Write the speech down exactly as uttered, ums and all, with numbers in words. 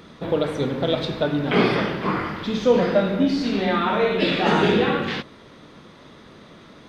Popolazione per la cittadinanza. Ci sono tantissime aree in Italia